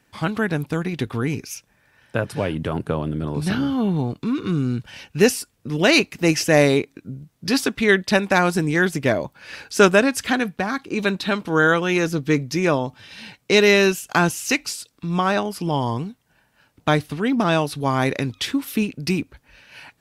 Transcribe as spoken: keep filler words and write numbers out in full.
one hundred thirty degrees. That's why you don't go in the middle of summer. No. Mm-mm. This lake, they say, disappeared ten thousand years ago. So that it's kind of back even temporarily is a big deal. It is uh, six miles long by three miles wide and two feet deep.